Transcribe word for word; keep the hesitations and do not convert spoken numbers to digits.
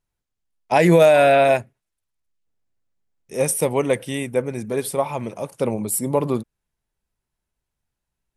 ايوه يا اسطى، بقول لك ايه، ده بالنسبه لي بصراحه من اكتر الممثلين برضو.